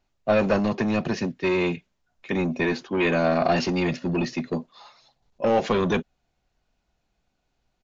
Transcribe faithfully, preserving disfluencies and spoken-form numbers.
La verdad no tenía presente que el Inter estuviera a ese nivel futbolístico. O fue un